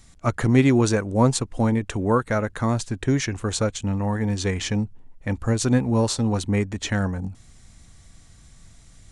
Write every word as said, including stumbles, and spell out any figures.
A committee was at once appointed to work out a constitution for such an organization, and President Wilson was made the chairman.